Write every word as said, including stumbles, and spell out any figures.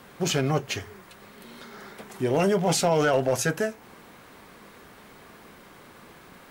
puse noche. Y el año pasado de Albacete,